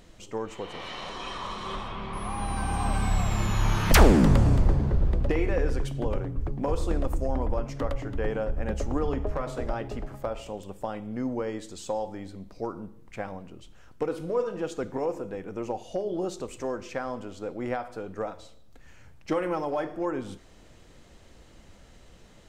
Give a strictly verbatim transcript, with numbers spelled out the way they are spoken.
Storage switches. Data is exploding, mostly in the form of unstructured data, and it's really pressing I T professionals to find new ways to solve these important challenges. But it's more than just the growth of data. There's a whole list of storage challenges that we have to address. Joining me on the whiteboard is